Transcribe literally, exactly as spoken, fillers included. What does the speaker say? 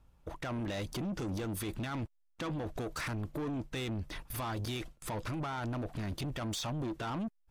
một trăm lẻ chín thường dân Việt Nam trong một cuộc hành quân tìm và diệt vào tháng ba năm một nghìn chín trăm sáu mươi tám